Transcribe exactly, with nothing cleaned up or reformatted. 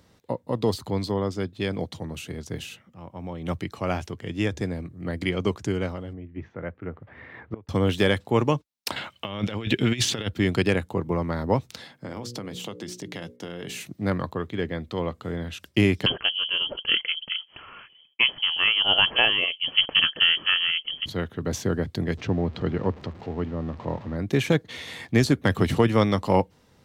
A, a dé o es konzol az egy ilyen otthonos érzés. A, a mai napig, ha látok egy ilyet, én nem megriadok tőle, hanem így visszarepülök az otthonos gyerekkorba. De hogy visszarepüljünk a gyerekkorból a mába. Hoztam egy statisztikát, és nem akarok idegen tollakkal én éket. Ezekről beszélgettünk egy csomót, hogy ott akkor hogy vannak a, a mentések. Nézzük meg, hogy hogy vannak a